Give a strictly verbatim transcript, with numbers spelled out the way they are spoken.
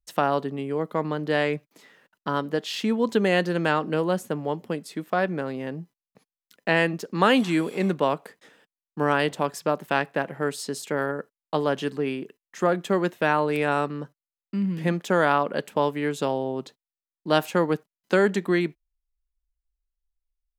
filed in New York on Monday, um, that she will demand an amount no less than one point two five million dollars. And mind you, in the book, Mariah talks about the fact that her sister allegedly drugged her with Valium, mm-hmm. pimped her out at twelve years old, left her with third degree